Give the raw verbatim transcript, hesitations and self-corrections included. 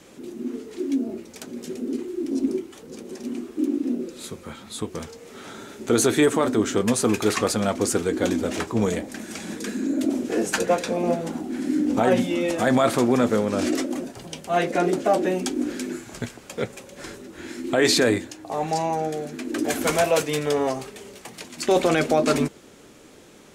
Super, super. Trebuie să fie foarte ușor, nu să lucrezi cu asemenea păsări de calitate. Cum e? Este dacă ai, ai, ai marfă bună pe mână. Ai calitate. Aici și ai. Am uh, o femelă din... Uh, tot o nepoată din...